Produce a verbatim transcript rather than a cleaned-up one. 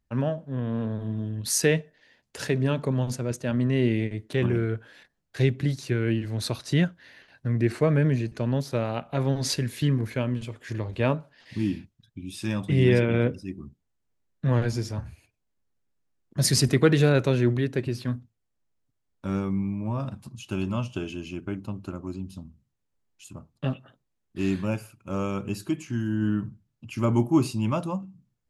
Normalement, on sait très bien comment ça va se terminer et quelles Ouais. euh, répliques euh, ils vont sortir. Donc des fois même, j'ai tendance à avancer le film au fur et à mesure que je le regarde. Oui, parce que tu sais, entre guillemets, Et ce qui va se euh, passer, quoi. ouais, c'est ça. Parce que c'était quoi déjà? Attends, j'ai oublié ta question. Euh, moi, attends, je t'avais, non, je t'avais- j'ai j'ai pas eu le temps de te la poser, il me semble. Je sais pas. Ah. Et bref, euh, est-ce que tu, tu vas beaucoup au cinéma, toi?